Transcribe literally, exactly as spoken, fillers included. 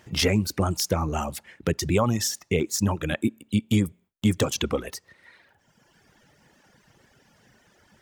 James Blunt-style love. But to be honest, it's not going to... You, you've, you've dodged a bullet.